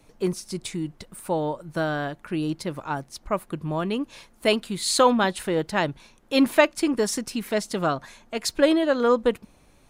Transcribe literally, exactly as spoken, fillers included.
Institute for the Creative Arts. Prof, good morning. Thank you so much for your time. Infecting the City Festival. Explain it a little bit